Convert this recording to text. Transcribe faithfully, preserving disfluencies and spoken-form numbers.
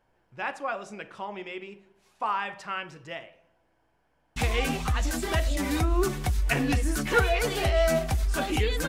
That's why I listen to Call Me Maybe five times a day. Hey, I just met you, and this is crazy. So here's the